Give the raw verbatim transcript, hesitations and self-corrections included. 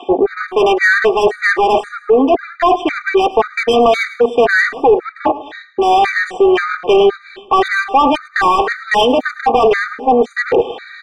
O senador vai fazer a segunda parte, né, porque uma sociedade, né, assim, tem a sua verdade, ainda trabalhando como